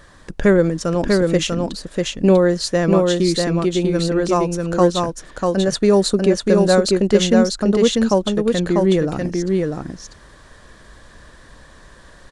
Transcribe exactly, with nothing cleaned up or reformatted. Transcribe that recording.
The pyramids are not pyramids sufficient, are not sufficient, nor is there nor much is use there in much giving use them the results of culture, culture, unless we also give them those conditions under which culture can be realized.